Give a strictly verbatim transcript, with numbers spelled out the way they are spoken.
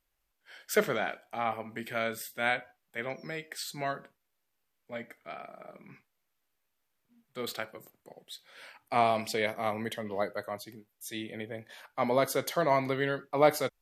Except for that, um, because that they don't make smart, like, um, those type of bulbs. Um, so yeah, uh, let me turn the light back on so you can see anything. Um, Alexa, turn on living room. Alexa,